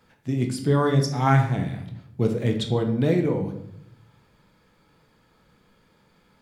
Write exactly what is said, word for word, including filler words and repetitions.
The experience I had with a tornado